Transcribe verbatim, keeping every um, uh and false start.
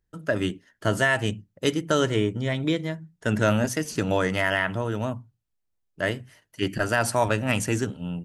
Tại vì thật ra thì editor thì như anh biết nhá, thường thường nó sẽ chỉ ngồi ở nhà làm thôi đúng không? Đấy, thì thật ra so với cái ngành xây dựng